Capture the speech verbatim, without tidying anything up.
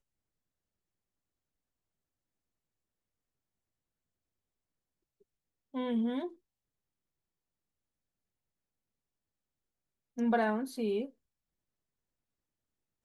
Ujú. Un Brown, sí.